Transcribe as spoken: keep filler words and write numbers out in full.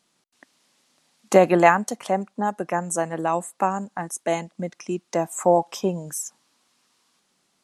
Der gelernte Klempner begann seine Laufbahn als Bandmitglied der Four Kings.